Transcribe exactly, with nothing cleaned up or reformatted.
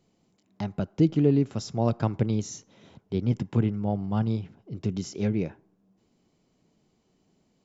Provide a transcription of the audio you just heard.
and particularly for smaller companies they need to put in more money into this area